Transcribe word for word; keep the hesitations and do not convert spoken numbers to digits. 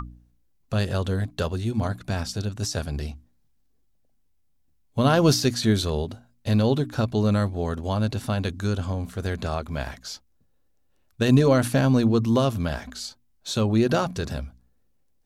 by Elder W. Mark Bassett of the seventy. When I was six years old, an older couple in our ward wanted to find a good home for their dog Max. They knew our family would love Max, so we adopted him.